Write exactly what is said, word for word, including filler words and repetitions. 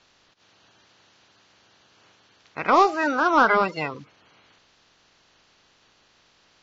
Розы на морозе.